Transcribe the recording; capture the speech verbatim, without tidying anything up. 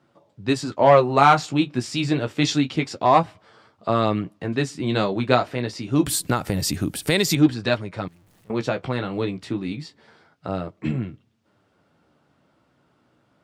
this is our last week. The season officially kicks off. Um, and this, you know, we got Fantasy Hoops. Not Fantasy Hoops. Fantasy Hoops is definitely coming, in which I plan on winning two leagues. Uh,